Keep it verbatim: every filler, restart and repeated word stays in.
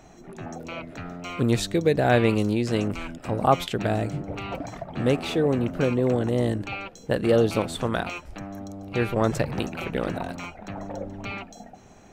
When you're scuba diving and using a lobster bag, make sure when you put a new one in that the others don't swim out. Here's one technique for doing that.